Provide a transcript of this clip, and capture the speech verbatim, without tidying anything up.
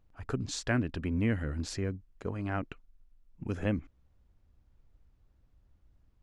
I couldn't stand it to be near her and see her going out with him.